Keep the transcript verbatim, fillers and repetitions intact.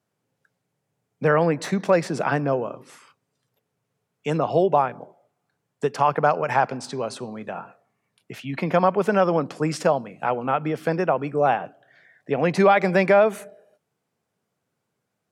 There are only two places I know of in the whole Bible that talk about what happens to us when we die. If you can come up with another one, please tell me. I will not be offended. I'll be glad. The only two I can think of,